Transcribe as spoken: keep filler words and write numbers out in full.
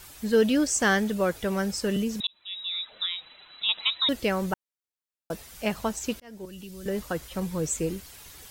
যদিও চান্দ বৰ্তমান চল্লিছ তেওঁ এষষ্ঠিটা গ'ল দিবলৈ সক্ষম হৈছিল।